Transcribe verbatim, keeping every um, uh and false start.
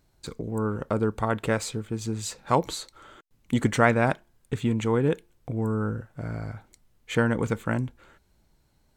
or other podcast services helps. You could try that if you enjoyed it, or uh, sharing it with a friend.